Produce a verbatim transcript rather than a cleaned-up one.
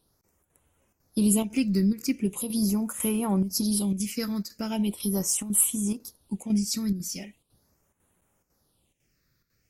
Ils impliquent de multiples prévisions créées en utilisant différentes paramétrisations physiques ou conditions initiales.